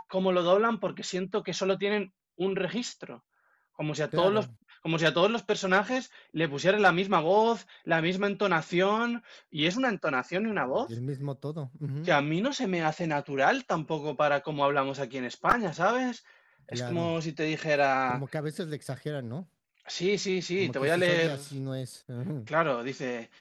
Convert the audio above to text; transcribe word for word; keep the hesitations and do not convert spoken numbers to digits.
cómo lo doblan porque siento que solo tienen un registro. Como si a claro. todos los, como si a todos los personajes le pusieran la misma voz, la misma entonación, y es una entonación y una voz. El mismo todo. Uh-huh. Que a mí no se me hace natural tampoco para cómo hablamos aquí en España, ¿sabes? Es claro. como si te dijera... Como que a veces le exageran, ¿no? Sí, sí, sí, como te voy a leer... Así no es. Uh-huh. Claro, dice,